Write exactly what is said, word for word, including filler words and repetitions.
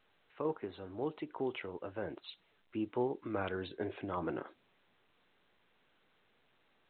Focus on multicultural events, people, matters and phenomena.